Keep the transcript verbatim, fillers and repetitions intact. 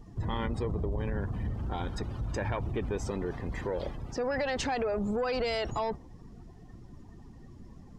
times over the winter uh, to, to help get this under control. So we're going to try to avoid it all